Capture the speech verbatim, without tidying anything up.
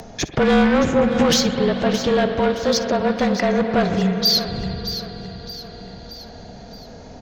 Però no fou possible perquè la porta estava tancada per dins.